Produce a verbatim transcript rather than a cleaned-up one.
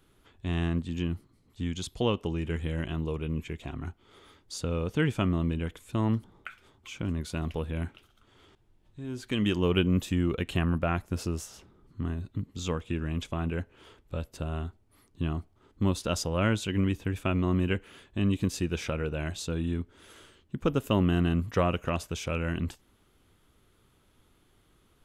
and you you just pull out the leader here and load it into your camera. So thirty-five millimeter film, I'll show an example here, is going to be loaded into a camera back. This is my Zorky rangefinder, but uh, you know, most S L Rs are going to be thirty-five millimeter, and you can see the shutter there. So you you put the film in and draw it across the shutter, and